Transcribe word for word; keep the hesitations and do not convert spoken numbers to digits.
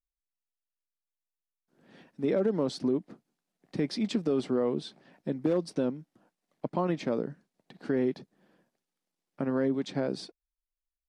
And the outermost loop takes each of those rows and builds them upon each other to create an array which has